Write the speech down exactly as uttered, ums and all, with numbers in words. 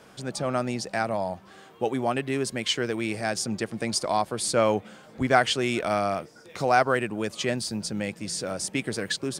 the tone on these at all. What we want to do is make sure that we had some different things to offer. So we've actually uh, collaborated with Jensen to make these uh, speakers that are exclusive